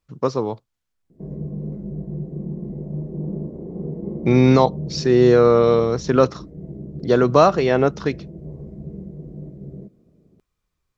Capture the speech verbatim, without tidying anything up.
Je peux pas savoir. Non, c'est euh, c'est l'autre. Il y a le bar et il y a un autre truc.